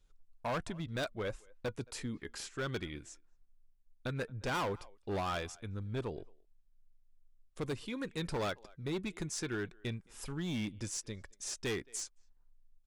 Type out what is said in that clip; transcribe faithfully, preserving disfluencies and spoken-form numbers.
are to be met with at the two extremities, and that doubt lies in the middle. For the human intellect may be considered in three distinct states: